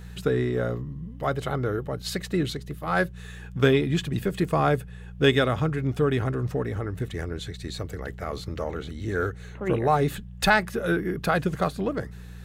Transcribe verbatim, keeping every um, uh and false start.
They, uh, by the time they're what, sixty or sixty-five, they it used to be fifty-five. They get one hundred thirty, one hundred forty, one hundred fifty, one hundred sixty, something like thousand dollars a year per for year. life, tagged, uh, tied to the cost of living.